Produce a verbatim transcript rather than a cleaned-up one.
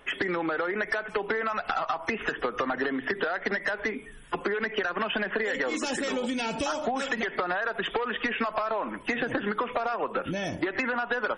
νούμερο είναι κάτι το οποίο είναι απίστευτο. Το να γκρεμιστεί το ΕΑΚ είναι κάτι το οποίο είναι κεραυνός εν ευθεία για όλους. Ακούστηκε στον αέρα της πόλης και ήσουν απαρών. Και είσαι θεσμικός παράγοντας. Ναι. Γιατί δεν αντέδρασες?